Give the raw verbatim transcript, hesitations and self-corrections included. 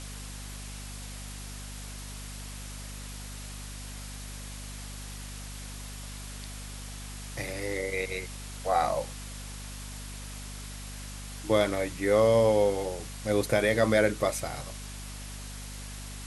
Eh, wow. Bueno, yo me gustaría cambiar el pasado.